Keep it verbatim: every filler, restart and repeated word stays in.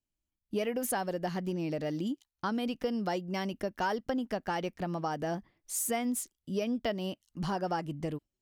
ಎರಡು ಸಾವಿರದ ಹದಿನೇಳರಲ್ಲಿ ಅಮೆರಿಕನ್ ವೈಜ್ಞಾನಿಕ ಕಾಲ್ಪನಿಕ ಕಾರ್ಯಕ್ರಮವಾದ ಸೆನ್ಸ್ ಎಂಟನೇ ಭಾಗವಾಗಿದ್ದರು.